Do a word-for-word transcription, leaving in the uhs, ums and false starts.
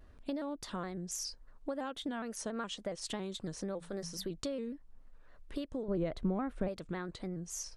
In old times, without knowing so much of their strangeness and awfulness as we do, people were yet more afraid of mountains.